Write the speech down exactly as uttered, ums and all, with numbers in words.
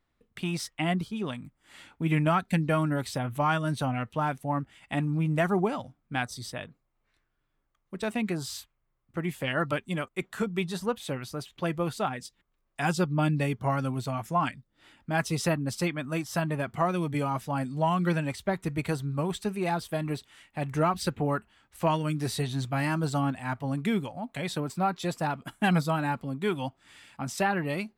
peace, and healing. We do not condone or accept violence on our platform, and we never will, Matsi said. Which I think is pretty fair, but, you know, it could be just lip service. Let's play both sides. As of Monday, Parler was offline. Matsi said in a statement late Sunday that Parler would be offline longer than expected because most of the app's vendors had dropped support following decisions by Amazon, Apple, and Google. Okay, so it's not just App- Amazon, Apple, and Google. On Saturday,